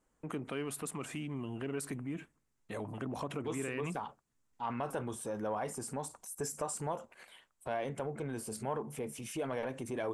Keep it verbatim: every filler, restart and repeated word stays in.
ممكن طيب استثمر فيه من غير ريسك كبير، يعني من غير مخاطره كبيره بص بص يعني. ع- عامة بص، لو عايز تسمس- تستثمر، فانت ممكن الاستثمار في في في مجالات كتير قوي.